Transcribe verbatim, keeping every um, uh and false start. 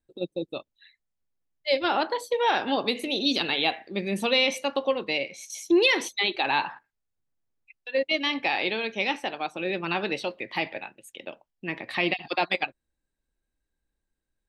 そうそうそう。で、まあ、私はもう別にいいじゃないや、別にそれしたところで、死にはしないから、それでなんかいろいろ怪我したら、まあ、それで学ぶでしょっていうタイプなんですけど、なんか階段ご段目から